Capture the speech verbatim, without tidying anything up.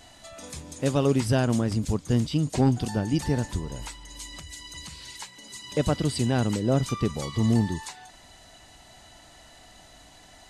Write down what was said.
É valorizar o mais importante encontro da literatura. É patrocinar o melhor futebol do mundo